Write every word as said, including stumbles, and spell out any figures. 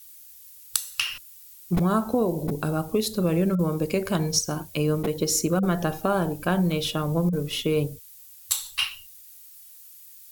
Omu mwaka ogu abakristo bariyo nibombeka ekanisa eyombekyesiibwe amatafaari kandi neshangwa omuri Bushenyi.